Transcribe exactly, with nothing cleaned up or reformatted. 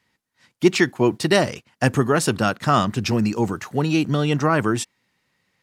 Get your quote today at Progressive dot com to join the over twenty-eight million drivers